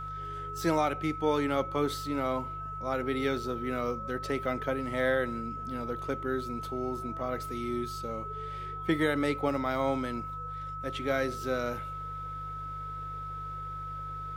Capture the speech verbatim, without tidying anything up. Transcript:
seen a lot of people, you know, post, you know, a lot of videos of, you know, their take on cutting hair and, you know, their clippers and tools and products they use. So figured I'd make one of my own and let you guys uh,